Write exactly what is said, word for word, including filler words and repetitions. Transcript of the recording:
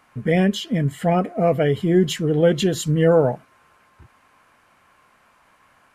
Bench in front of a huge religious mural.